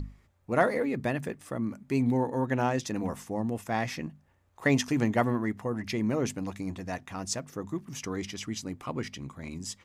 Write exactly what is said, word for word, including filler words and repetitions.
Would our area benefit from being more organized in a more formal fashion? Crain's Cleveland government reporter Jay Miller has been looking into that concept for a group of stories just recently published in Crain's.